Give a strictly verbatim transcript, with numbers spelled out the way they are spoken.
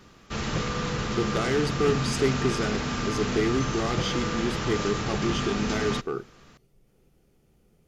The Dyersburg State Gazette is a daily broadsheet newspaper published in Dyersburg.